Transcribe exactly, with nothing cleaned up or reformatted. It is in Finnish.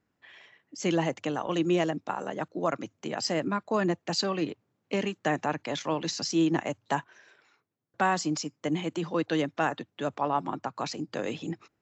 sillä hetkellä oli mielen päällä ja kuormitti. Ja se, mä koen, että se oli erittäin tärkeässä roolissa siinä, että pääsin sitten heti hoitojen päätyttyä palaamaan takaisin töihin.